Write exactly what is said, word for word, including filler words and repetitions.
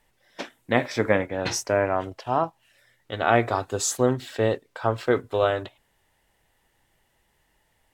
Next, we're going to get started on the top, and I got the Slim Fit Comfort Blend